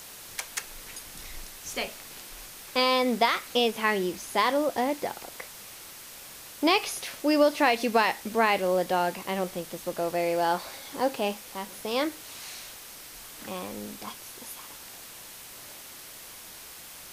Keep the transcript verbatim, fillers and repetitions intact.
Stay. And that is how you saddle a dog. Next, we will try to bri bridle a dog. I don't think this will go very well. Okay, that's Sam. And that's